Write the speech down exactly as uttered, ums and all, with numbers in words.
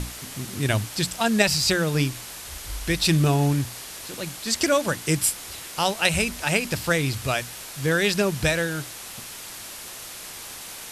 you know, just unnecessarily bitch and moan. So, like, just get over it. It's, I'll, I hate, I hate the phrase, but there is no better